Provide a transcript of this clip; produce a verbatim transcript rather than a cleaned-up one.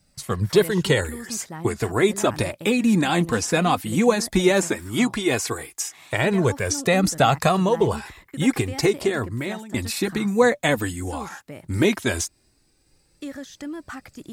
from different carriers with rates up to eighty-nine percent off U S P S and U P S rates. And with the Stamps dot com mobile app, you can take care of mailing and shipping wherever you are. Make this...